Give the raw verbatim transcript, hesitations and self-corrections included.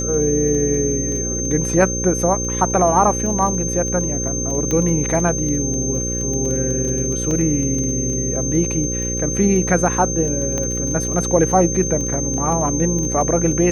آه، جنسيات، سواء حتى لو العرب فيهم معاهم جنسيات تانية، كان أردني كندي و- و- وسوري أمريكي. كان في كذا حد في الناس ناس كواليفايد جدا كانوا معاهم عاملين في أبراج البيت